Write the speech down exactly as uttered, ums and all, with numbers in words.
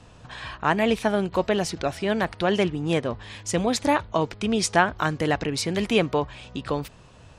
Ha analizado en COPE la situación actual del viñedo. Se muestra optimista ante la previsión del tiempo y confía